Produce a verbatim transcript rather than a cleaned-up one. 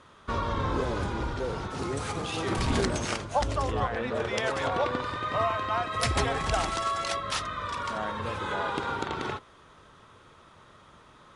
Hostile dropping into the area. Alright, lads, let's get it done. Alright,